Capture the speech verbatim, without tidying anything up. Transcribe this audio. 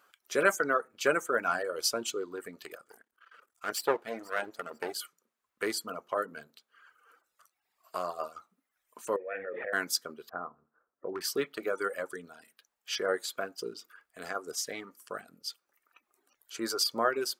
Jennifer, Jennifer and I are essentially living together. I'm still paying rent on a base, basement apartment uh, for when her parents come to town. But we sleep together every night, share expenses, and have the same friends. She's the smartest,